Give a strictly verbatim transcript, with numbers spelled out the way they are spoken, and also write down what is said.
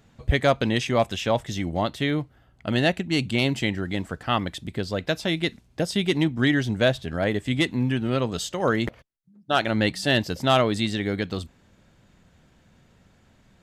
pick up an issue off the shelf because you want to, I mean, that could be a game changer again for comics, because like that's how you get that's how you get new readers invested, right? If you get into the middle of a story, it's not going to make sense. It's not always easy to go get those